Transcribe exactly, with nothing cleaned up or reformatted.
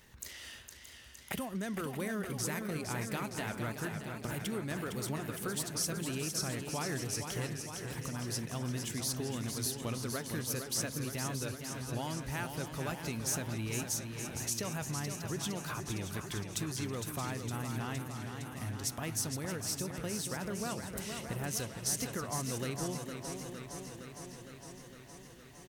I don't remember where exactly I got that record, but I do remember it was one of the first seventy-eights I acquired as a kid, back when I was in elementary school, and it was one of the records that set me down the long path of collecting seventy-eights. I still have my original copy of Victor two zero five nine nine, and despite some wear, it still plays rather well. It has a sticker on the label